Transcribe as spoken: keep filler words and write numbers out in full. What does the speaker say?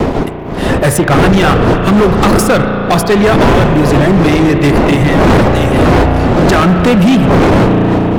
ऐसी कहानियां हम लोग अक्सर ऑस्ट्रेलिया और न्यूजीलैंड में देखते हैं, जानते भी